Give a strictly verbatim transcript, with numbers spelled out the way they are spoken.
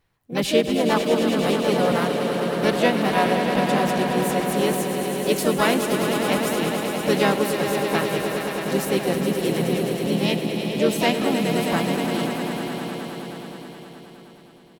نشیبی علاقوں میں مئی کے دوران درجہ حرارت پچاس ڈگری سیلسیس ایک سو بائیس ڈگری ایف سے تجاوز کر سکتا ہے، جس سے گرمی کی لہریں اٹھتی ہیں جو سینکڑوں میل پانی